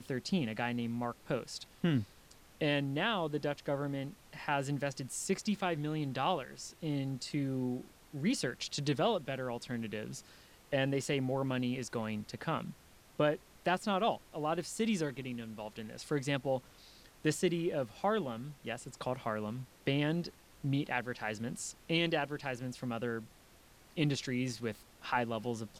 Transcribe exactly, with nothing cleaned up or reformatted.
thirteen, a guy named Mark Post. Hmm. And now the Dutch government has invested sixty-five million dollars into research to develop better alternatives. And they say more money is going to come. But that's not all. A lot of cities are getting involved in this. For example, the city of Haarlem, yes, it's called Haarlem, banned meat advertisements and advertisements from other industries with high levels of